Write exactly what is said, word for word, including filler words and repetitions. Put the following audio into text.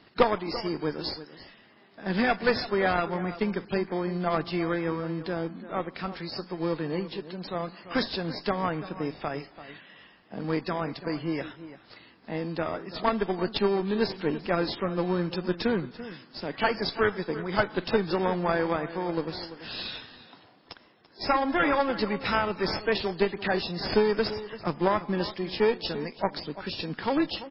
God is here with us. And how blessed we are when we think of people in Nigeria and uh, other countries of the world, in Egypt and so on, Christians dying for their faith, and we're dying to be here. And uh, it's wonderful that your ministry goes from the womb to the tomb. So cake us for everything. We hope the tomb's a long way away for all of us. So I'm very honoured to be part of this special dedication service of Life Ministry Church and the Oxley Christian College.